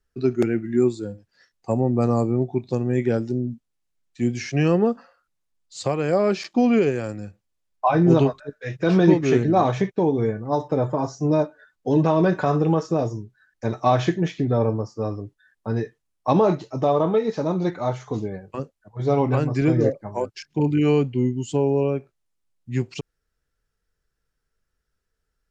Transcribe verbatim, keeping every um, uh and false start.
da görebiliyoruz yani. Tamam ben abimi kurtarmaya geldim diye düşünüyor ama Sara'ya aşık oluyor yani. Aynı O da zamanda aşık beklenmedik bir oluyor şekilde yani. aşık da oluyor yani. Alt tarafı aslında onu tamamen kandırması lazım. Yani aşıkmış gibi davranması lazım. Hani ama davranmayı geç adam direkt aşık oluyor yani. Ha- O yüzden rol Hani yapmasına direkt gerek kalmıyor. aşık oluyor, duygusal olarak yıpranıyor.